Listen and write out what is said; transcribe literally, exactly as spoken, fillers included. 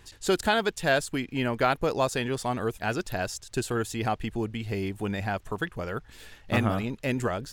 So it's kind of a test. We, you know, God put Los Angeles on Earth as a test to sort of see how people would behave when they have perfect weather and uh-huh. money and, and drugs.